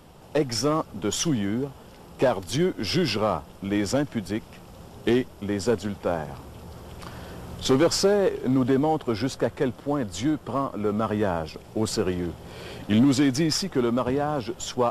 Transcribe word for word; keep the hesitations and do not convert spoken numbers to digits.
exempt de souillure, car Dieu jugera les impudiques et les adultères. Ce verset nous démontre jusqu'à quel point Dieu prend le mariage au sérieux. Il nous est dit ici que le mariage soit